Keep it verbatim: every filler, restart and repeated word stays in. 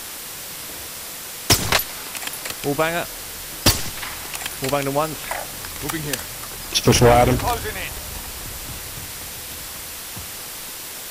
Wall banger. Wall banged him once. Moving here. Just push wide him. Closing in.